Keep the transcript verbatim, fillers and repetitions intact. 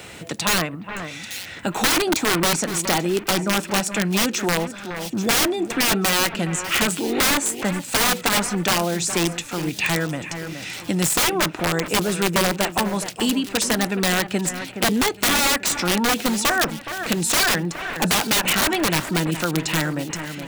at the time. According to a recent study by Northwestern Mutual, one in three Americans has less than five thousand dollars saved for retirement. In the same report, it was revealed that almost eighty percent of Americans admit they are extremely concerned, concerned about not having enough money for retirement.